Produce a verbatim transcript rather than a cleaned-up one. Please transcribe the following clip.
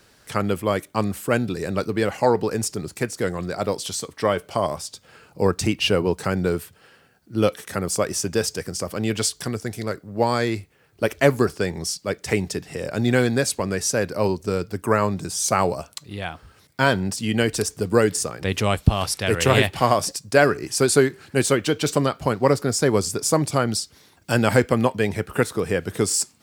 kind of like unfriendly, and like there'll be a horrible incident with kids going on, and the adults just sort of drive past, or a teacher will kind of look kind of slightly sadistic and stuff, and you're just kind of thinking like, why? Like everything's like tainted here. And you know, in this one they said, oh, the the ground is sour. Yeah. And you noticed the road sign. They drive past Derry. They drive yeah. past Derry. So so no, sorry, just, just on that point, what I was going to say was that sometimes, and I hope I'm not being hypocritical here, because